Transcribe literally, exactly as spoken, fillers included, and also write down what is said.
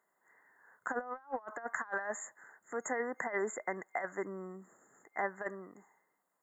Colora watercolors, Fruiterie Paris and Evan Evan